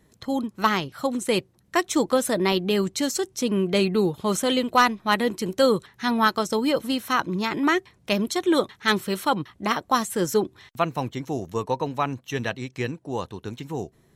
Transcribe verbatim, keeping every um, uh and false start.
thun, vải, không dệt. Các chủ cơ sở này đều chưa xuất trình đầy đủ hồ sơ liên quan, hóa đơn chứng từ, hàng hóa có dấu hiệu vi phạm nhãn mác, kém chất lượng, hàng phế phẩm đã qua sử dụng. Văn phòng Chính phủ vừa có công văn truyền đạt ý kiến của Thủ tướng Chính phủ.